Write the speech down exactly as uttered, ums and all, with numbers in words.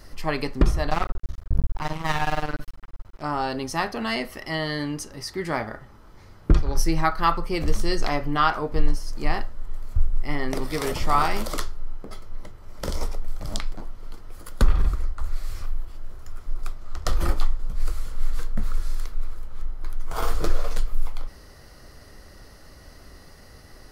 try to get them set up. I have uh, an X-Acto knife and a screwdriver. So we'll see how complicated this is. I have not opened this yet, and we'll give it a try.